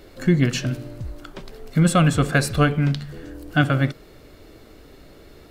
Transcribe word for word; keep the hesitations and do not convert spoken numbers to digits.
Kügelchen. Ihr müsst auch nicht so festdrücken. Einfach weg.